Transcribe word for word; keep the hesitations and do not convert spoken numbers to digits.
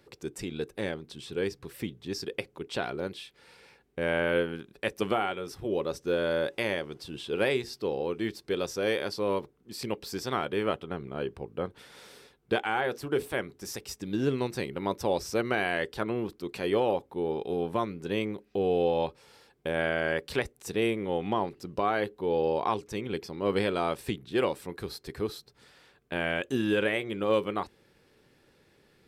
till ett äventyrsrace på Fiji, så det är Echo Challenge. Eh, ett av världens hårdaste äventyrsrace då, och det utspelar sig, alltså synopsisen här, det är värt att nämna i podden. Det är, jag tror det är femtio till sextio mil någonting, där man tar sig med kanot och kajak och, och vandring och eh, klättring och mountainbike och allting liksom över hela Fiji då, från kust till kust. Eh, I regn och över natt.